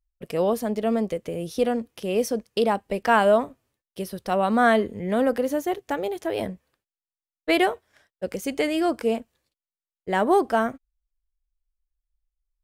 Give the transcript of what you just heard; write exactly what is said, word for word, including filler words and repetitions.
porque vos anteriormente te dijeron que eso era pecado, que eso estaba mal, no lo querés hacer, también está bien. Pero lo que sí te digo que la boca